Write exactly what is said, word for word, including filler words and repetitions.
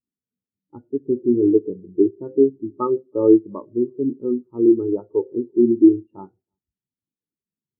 After taking a look at the database, we found stories about Vincent Ng, Halimah Yacob, and Soo Bin Chua.